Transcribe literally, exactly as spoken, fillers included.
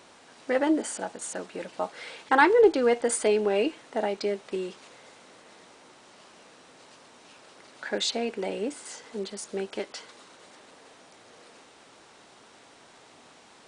ribbon. This stuff is so beautiful. And I'm going to do it the same way that I did the crocheted lace and just make it